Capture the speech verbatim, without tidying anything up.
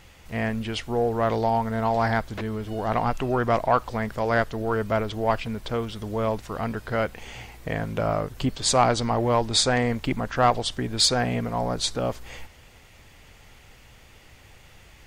and just roll right along, and then all I have to do is, I don't have to worry about arc length. All I have to worry about is watching the toes of the weld for undercut, and uh, keep the size of my weld the same, keep my travel speed the same, and all that stuff.